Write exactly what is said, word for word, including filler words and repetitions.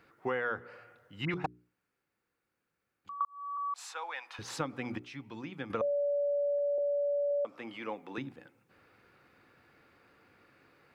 where you have so into something that you believe in, but something you don't believe in.